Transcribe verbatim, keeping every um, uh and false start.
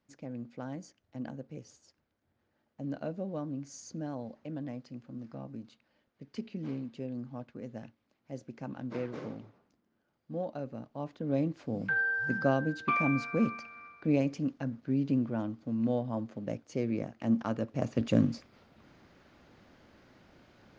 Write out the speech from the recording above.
carrying flies and other pests, and the overwhelming smell emanating from the garbage, particularly during hot weather, has become unbearable. Moreover, after rainfall, the garbage becomes wet, creating a breeding ground for more harmful bacteria and other pathogens.